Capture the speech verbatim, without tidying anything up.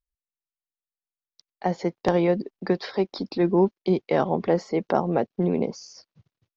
À cette période, Godfrey quitte le groupe et est remplacé par Matt Nunes.